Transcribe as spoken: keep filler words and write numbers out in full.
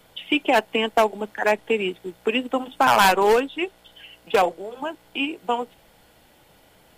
fique atento a algumas características. Por isso vamos falar hoje de algumas e vamos